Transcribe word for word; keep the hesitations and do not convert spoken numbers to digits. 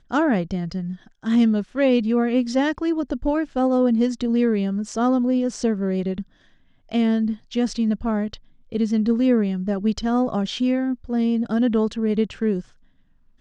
All right, Danton. I am afraid you are exactly what the poor fellow in his delirium solemnly asseverated. And, jesting apart, it is in delirium that we tell our sheer, plain, unadulterated truth.